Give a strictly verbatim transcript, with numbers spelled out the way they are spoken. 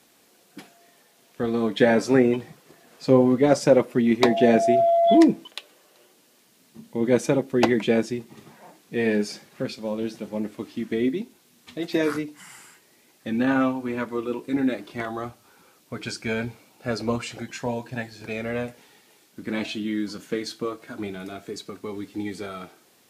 for a little Jazzleen. So what we got set up for you here, Jazzy. Woo! What we got set up for you here, Jazzy, is first of all, there's the wonderful cute baby. Hey, Jazzy. And now we have our little internet camera, which is good. Has motion control connected to the internet. We can actually use a Facebook. I mean, uh, not Facebook, but we can use a